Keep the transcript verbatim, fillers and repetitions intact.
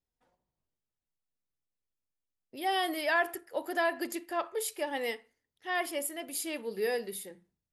Yani artık o kadar gıcık kapmış ki hani her şeysine bir şey buluyor öyle düşün.